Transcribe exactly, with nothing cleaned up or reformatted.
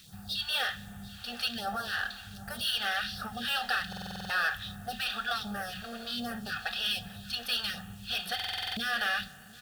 ที่เนี่ยจริงๆแล้วอ่ะก็ดีนะเขาก็ให้โอกาสอ่ะได้ไปทดลองงานนู่นนี่นั่นต่างประเทศจริงๆอ่ะเห็นจะน่านะ